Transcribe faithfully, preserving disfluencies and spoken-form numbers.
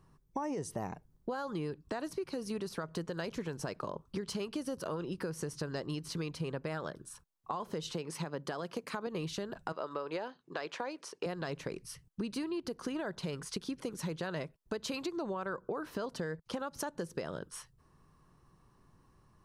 Why is that? Well, Newt, that is because you disrupted the nitrogen cycle. Your tank is its own ecosystem that needs to maintain a balance. All fish tanks have a delicate combination of ammonia, nitrites, and nitrates. We do need to clean our tanks to keep things hygienic, but changing the water or filter can upset this balance.